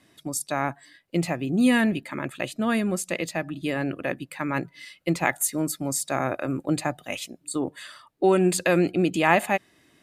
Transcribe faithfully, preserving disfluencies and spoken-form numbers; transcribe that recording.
Muster intervenieren, wie kann man vielleicht neue Muster etablieren oder wie kann man Interaktionsmuster ähm, unterbrechen. So. Und ähm, im Idealfall